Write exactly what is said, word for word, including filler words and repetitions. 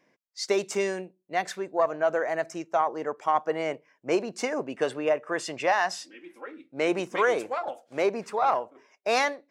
Stay tuned. Next week, we'll have another N F T thought leader popping in. Maybe two, because we had Chris and Jess. Maybe three. Maybe three. Maybe twelve. Maybe twelve. And